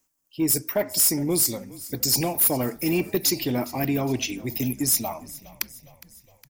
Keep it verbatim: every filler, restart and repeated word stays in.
He is a practicing Muslim but does not follow any particular ideology within Islam.